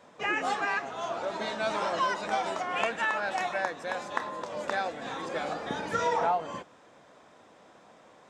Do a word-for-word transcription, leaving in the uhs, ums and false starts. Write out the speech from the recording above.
There'll be another one. There's another bunch of plastic bags. Ask Calvin. He's got them. Calvin.